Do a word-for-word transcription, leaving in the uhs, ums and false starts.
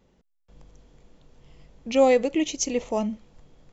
джой выключи телефон